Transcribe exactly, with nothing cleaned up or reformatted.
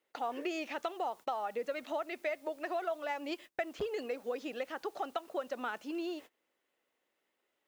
ของดีค่ะต้องบอกต่อเดี๋ยวจะไปโพสต์ใน เฟซบุ๊ก นะคะว่าโรงแรมนี้เป็นที่หนึ่งในหัวหินเลยค่ะทุกคนต้องควรจะมาที่นี่